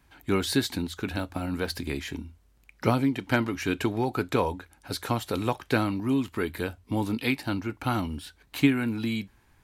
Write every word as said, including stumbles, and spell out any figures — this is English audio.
Your assistance could help our investigation. Driving to Pembrokeshire to walk a dog has cost a lockdown rules breaker more than eight hundred pounds. Kieran Lee